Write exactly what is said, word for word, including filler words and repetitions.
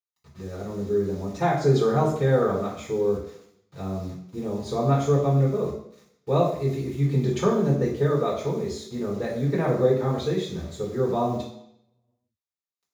Yeah, I don't agree with them on taxes or healthcare. I'm not sure, um, you know, so I'm not sure if I'm going to vote. Well, if you, if you can determine that they care about choice, you know, that you can have a great conversation then. So if you're a volunteer